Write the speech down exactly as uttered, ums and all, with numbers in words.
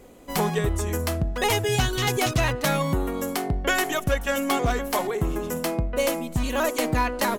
forget you. Baby, angaje kata u. Baby, you've taken my life away. Baby, tiroje kata